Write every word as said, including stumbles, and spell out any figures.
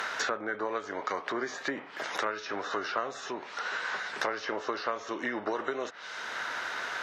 Sad ne dolazimo kao turisti, tražit ćemo svoju šansu, tražit ćemo svoju šansu i u borbenosti.